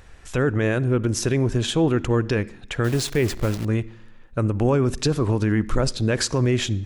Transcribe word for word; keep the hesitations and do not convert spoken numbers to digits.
The third man, who had been sitting with his shoulder toward Dick, turned his face presently, and the boy with difficulty repressed an exclamation.